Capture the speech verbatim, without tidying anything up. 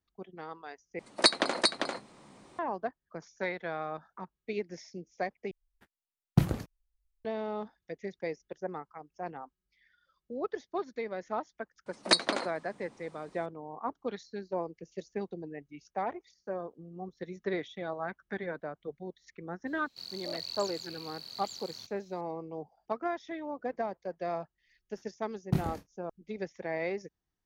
kurināmais ir pelde, kas ir uh, ap piecdesmit septiņi uh, pēc iespējas par zemākām cenām. Otrs pozitīvais aspekts, kas mums sagaida attiecībā uz jauno apkuras sezonu, tas ir siltumenerģijas tarifs. Uh, mums ir izdevies šajā laika periodā to būtiski mazināt. Un, ja mēs salīdzinām ar apkuras sezonu pagājušajo gadā, tad uh, tas ir samazināts uh, divas reizes.